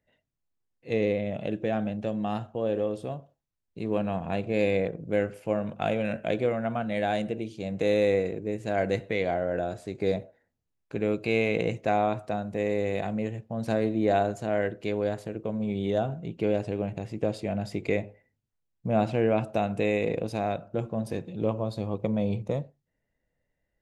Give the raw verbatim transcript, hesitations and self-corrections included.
eh, el pegamento más poderoso. Y bueno, hay que ver form, hay, una- hay que ver una manera inteligente de, de saber despegar, ¿verdad? Así que creo que está bastante a mi responsabilidad saber qué voy a hacer con mi vida y qué voy a hacer con esta situación. Así que me va a servir bastante, o sea, los conse- los consejos que me diste.